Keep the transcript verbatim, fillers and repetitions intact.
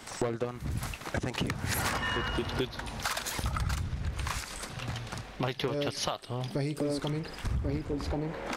Well done. Thank you. Good, good, good. Might you have just sat, huh? Vehicle is coming. Vehicle is coming.